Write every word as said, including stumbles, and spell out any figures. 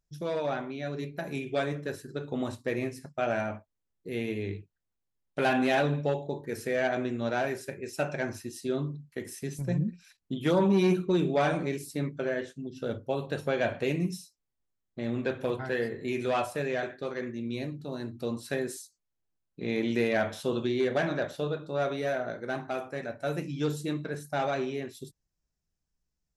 Eso a mí ahorita igual y te sirve como experiencia para eh, planear un poco que sea aminorar esa, esa transición que existe. Uh-huh. Yo, mi hijo igual, él siempre ha hecho mucho deporte, juega tenis, eh, un deporte, ah, y lo hace de alto rendimiento, entonces eh, le absorbí, bueno, le absorbe todavía gran parte de la tarde y yo siempre estaba ahí en sus